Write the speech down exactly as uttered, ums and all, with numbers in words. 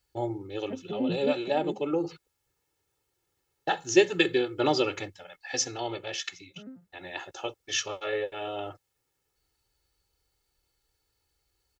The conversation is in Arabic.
هم يغلوا في الأول، هي بقى اللعب كله لأ زيت ب ب بنظرك أنت بقى، بحيث إن هو ما يبقاش كتير، يعني هتحط شوية